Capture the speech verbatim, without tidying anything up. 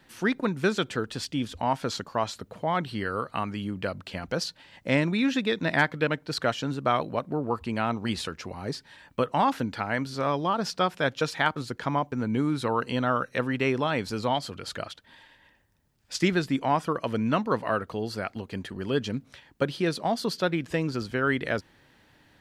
frequent visitor to Steve's office across the quad here on the U W campus, and we usually get into academic discussions about what we're working on research-wise, but oftentimes a lot of stuff that just happens to come up in the news or in our everyday lives is also discussed. Steve is the author of a number of articles that look into religion, but he has also studied things as varied as